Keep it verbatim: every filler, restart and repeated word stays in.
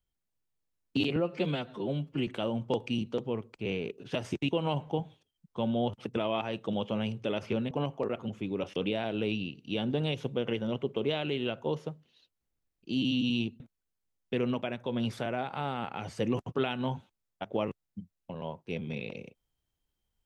Y es lo que me ha complicado un poquito porque, o sea, sí conozco cómo se trabaja y cómo son las instalaciones, conozco las configuratoriales y, y ando en eso, pues, revisando los tutoriales y la cosa. Y, pero no para comenzar a, a hacer los planos, de acuerdo con lo que me,